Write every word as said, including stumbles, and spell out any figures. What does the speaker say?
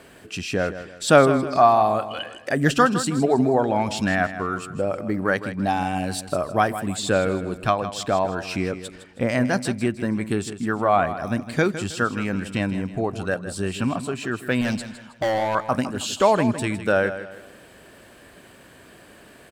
show. So uh, you're starting to see more and more long snappers uh, be recognized, uh, rightfully so, with college scholarships, and that's a good thing because you're right. I think coaches certainly understand the importance of that position. I'm not so sure fans are. I think they're starting to, though.